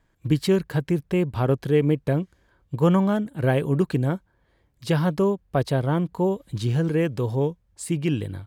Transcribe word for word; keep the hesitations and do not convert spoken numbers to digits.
ᱵᱤᱪᱟᱹᱨ ᱠᱷᱟᱹᱛᱤᱨᱛᱮ ᱵᱷᱟᱨᱚᱛᱨᱮ ᱢᱤᱫᱴᱟᱝ ᱜᱚᱱᱚᱝᱟᱱ ᱨᱟᱭ ᱩᱰᱩᱠᱮᱱᱟ, ᱡᱟᱦᱟᱸᱫᱚ ᱯᱟᱪᱟᱨᱟᱱ ᱠᱚ ᱡᱤᱦᱟᱹᱞᱨᱮ ᱫᱚᱦᱚ ᱥᱤᱜᱤᱞ ᱞᱮᱱᱟ ᱾